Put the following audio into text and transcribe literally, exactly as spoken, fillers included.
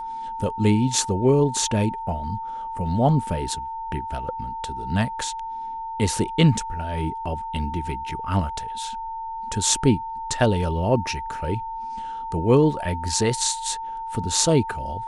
that leads the world state on from one phase of development to the next is the interplay of individualities. To speak teleologically, the world exists for the sake of